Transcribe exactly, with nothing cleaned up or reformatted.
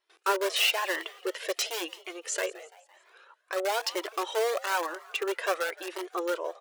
I was shattered with fatigue and excitement. I wanted a whole hour to recover even a little.